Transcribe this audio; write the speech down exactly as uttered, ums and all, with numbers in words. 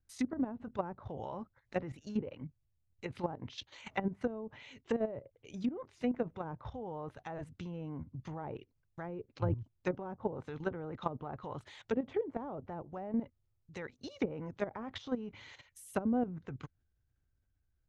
supermassive black hole that is eating its lunch. And so the you don't think of black holes as being bright, right? Like they're black holes. They're literally called black holes. But it turns out that when they're eating, they're actually some of the